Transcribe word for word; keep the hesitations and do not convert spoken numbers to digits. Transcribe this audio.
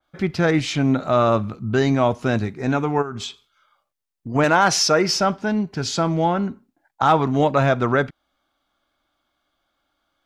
reputation of being authentic. In other words, when I say something to someone, I would want to have the reputation